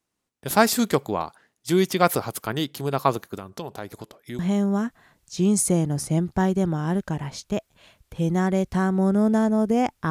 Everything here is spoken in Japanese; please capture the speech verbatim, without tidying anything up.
で最終局はじゅういちがつはつかに木村一樹九段との対局という。この辺は人生の先輩でもあるからして手慣れたものなので